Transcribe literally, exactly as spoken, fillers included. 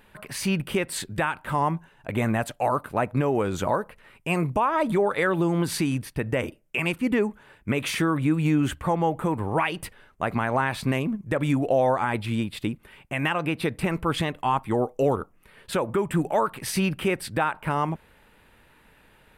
seed kits dot com. Again, that's Ark, like Noah's Ark. And buy your heirloom seeds today. And if you do, make sure you use promo code RIGHT, like my last name, W R I G H T, and that'll get you ten percent off your order. So go to ark seed kits dot com.